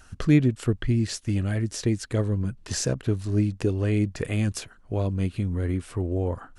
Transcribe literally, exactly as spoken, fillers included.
pleaded for peace, the United States government deceptively delayed to answer while making ready for war.